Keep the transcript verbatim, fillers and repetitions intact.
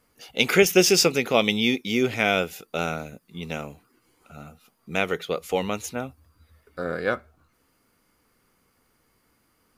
And Chris, this is something cool. I mean, you you have, uh, you know, uh, Mavericks, what, four months now? Uh, yeah.